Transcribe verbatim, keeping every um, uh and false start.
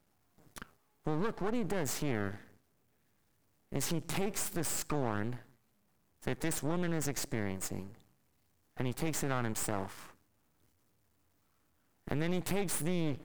Well, look, what he does here is he takes the scorn that this woman is experiencing, and he takes it on himself. And then he takes the